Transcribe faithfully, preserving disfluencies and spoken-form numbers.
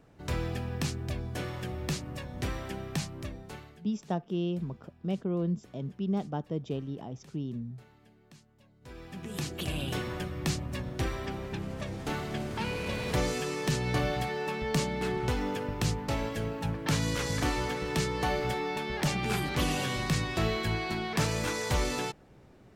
Bistake, mac- macarons and peanut butter jelly ice cream. B-Game.